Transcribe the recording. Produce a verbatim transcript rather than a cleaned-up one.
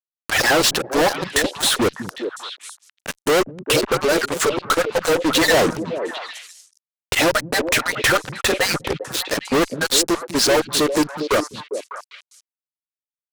Past all tips with don't keep a life from critical judge. Telling them to return to maintenance and witness the results of the growth.